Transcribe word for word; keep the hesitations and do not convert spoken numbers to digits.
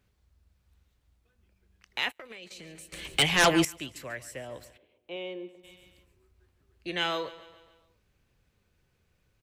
Affirmations and how we speak to ourselves. And, you know,